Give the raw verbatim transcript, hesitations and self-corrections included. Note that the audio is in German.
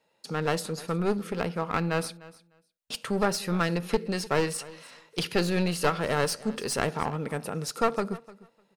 mein Leistungsvermögen vielleicht auch anders. Ich tue was für meine Fitness, weil es, ich persönlich sage, ja, es gut ist, einfach auch ein ganz anderes Körpergefühl.